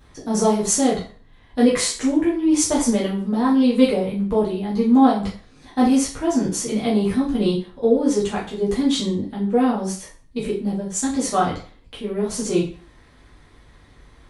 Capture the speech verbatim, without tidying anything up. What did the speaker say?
as I have said, an extraordinary specimen of manly vigour in body and in mind, and his presence in any company always attracted attention and roused, if it never satisfied, curiosity.